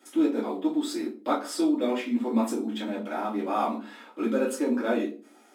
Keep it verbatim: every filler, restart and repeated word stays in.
Cestujete v autobusy, pak jsou další informace určené právě vám. V Libereckém kraji